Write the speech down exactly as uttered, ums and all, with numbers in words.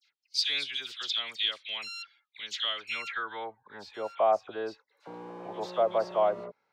Same as we did the first time with the F one. We're going to try with no turbo. We're going to see how fast it is. We'll go side by side.